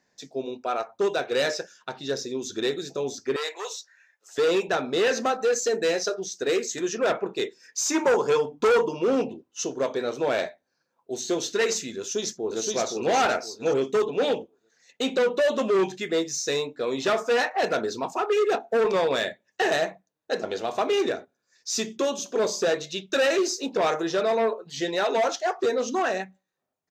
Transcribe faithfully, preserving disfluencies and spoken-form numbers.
comum para toda a Grécia, aqui já seriam os gregos, então os gregos vêm da mesma descendência dos três filhos de Noé. Por quê? Se morreu todo mundo, sobrou apenas Noé. Os seus três filhos, sua esposa e suas noras, morreu todo mundo. Então todo mundo que vem de Sem, Cão e Jafé é da mesma família, ou não é? É, é da mesma família. Se todos procedem de três, então a árvore genealógica é apenas Noé.